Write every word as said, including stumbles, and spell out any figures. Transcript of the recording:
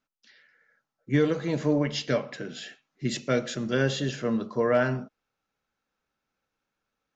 You're looking for witch doctors. He spoke some verses from the Quran.